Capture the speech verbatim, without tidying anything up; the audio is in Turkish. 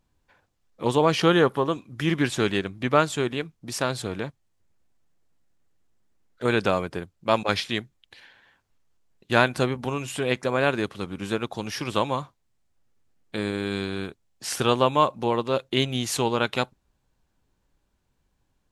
O zaman şöyle yapalım. Bir bir söyleyelim. Bir ben söyleyeyim, bir sen söyle. Öyle devam edelim. Ben başlayayım. Yani tabii bunun üstüne eklemeler de yapılabilir. Üzerine konuşuruz ama eee, sıralama bu arada en iyisi olarak